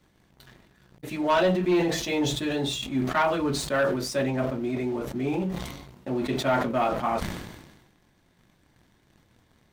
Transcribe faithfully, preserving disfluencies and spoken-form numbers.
If you wanted to be an exchange student, you probably would start with setting up a meeting with me, and we could talk about possible